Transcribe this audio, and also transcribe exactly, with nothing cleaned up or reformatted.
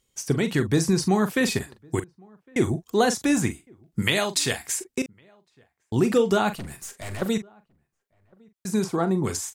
to make your business more efficient with you less busy. Mail checks, legal documents, and everything business running with